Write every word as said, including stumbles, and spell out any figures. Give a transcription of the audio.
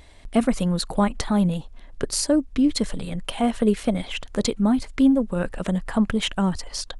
Everything was quite tiny, but so beautifully and carefully finished that it might have been the work of an accomplished artist.